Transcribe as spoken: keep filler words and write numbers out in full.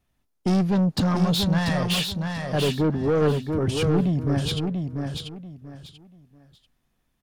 Even Thomas Even Nash, Nash had a good word for Sweetie Master.